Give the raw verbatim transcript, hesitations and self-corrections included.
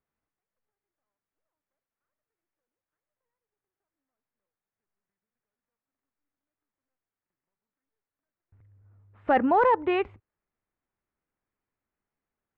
For more updates,